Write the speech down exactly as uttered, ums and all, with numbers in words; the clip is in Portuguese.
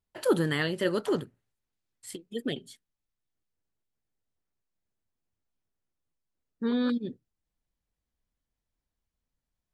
Tudo, né? Ela entregou tudo. Simplesmente. Hum,